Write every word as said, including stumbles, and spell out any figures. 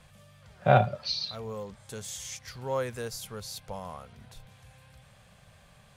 Pass. I will destroy this respond.